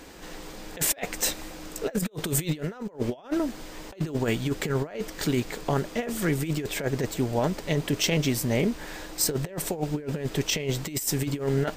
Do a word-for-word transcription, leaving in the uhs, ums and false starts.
effect. Let's go to video number one. By the way, you can right click on every video track that you want and to change its name. So therefore we are going to change this video